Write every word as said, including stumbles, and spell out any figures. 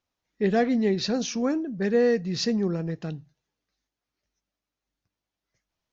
Eragina izan zuen bere diseinu lanetan.